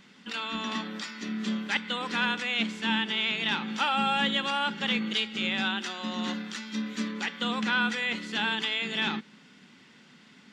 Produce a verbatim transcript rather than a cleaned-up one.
No, gato cabeza negra, oye vos que eres cristiano, gato cabeza negra.